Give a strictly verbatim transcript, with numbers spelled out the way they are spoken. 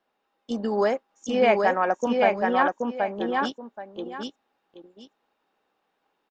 I due si recano alla compagnia, alla compagnia, e lì, e lì